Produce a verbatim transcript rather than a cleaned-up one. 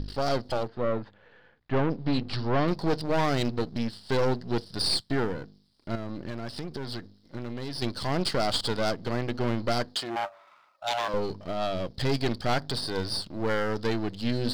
five, Paul says, don't be drunk with wine, but be filled with the Spirit. Um, and I think there's a, an amazing contrast to that, going to going back to you know, uh, pagan practices where they would use